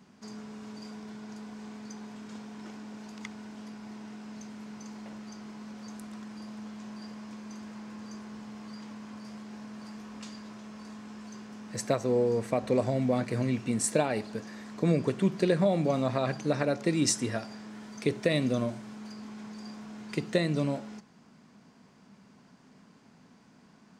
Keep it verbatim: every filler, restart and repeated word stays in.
È stato fatto la combo anche con il pinstripe. Comunque tutte le combo hanno la caratteristica che tendono che tendono